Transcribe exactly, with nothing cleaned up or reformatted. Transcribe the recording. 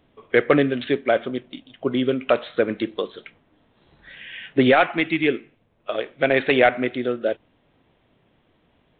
weapon-intensive platform, it, it could even touch seventy percent. The yard material, uh, when I say yard material, that